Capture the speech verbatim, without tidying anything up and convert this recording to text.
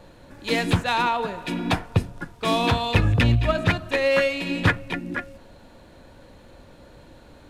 Yes, I will, 'cause it was the day